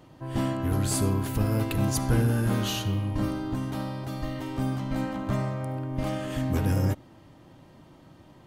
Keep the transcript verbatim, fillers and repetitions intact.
You're so fucking special. But I